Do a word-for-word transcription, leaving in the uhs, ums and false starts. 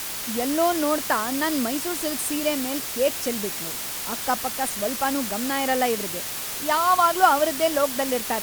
ಎಲ್ಲೋ ನೋಡ್ತಾ ನನ್ ಮೈಸೂರ್ ಸಿಲ್ಕ್ ಸೀರೆ ಮೇಲ್ ಕೇಕ್ ಚೆಲ್ಬಿಟ್ಲು. ಅಕ್ಕಪಕ್ಕ ಸ್ವಲ್ಪನೂ ಗಮ್ನ ಇರಲ್ಲ ಇವ್ರಿಗೆ. ಯಾವಾಗ್ಲೂ ಅವ್ರದ್ದೇ ಲೋಕ್ದಲ್ಲಿರ್ತಾರೆ.